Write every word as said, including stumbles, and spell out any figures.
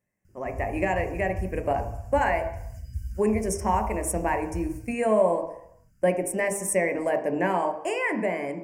like that. You gotta you gotta keep it a buck. But when you're just talking to somebody, do you feel like it's necessary to let them know? And then